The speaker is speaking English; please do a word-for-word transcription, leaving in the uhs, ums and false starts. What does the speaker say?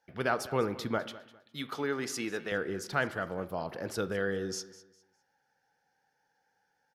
without spoiling too much, you clearly see that there is time travel involved. And so there is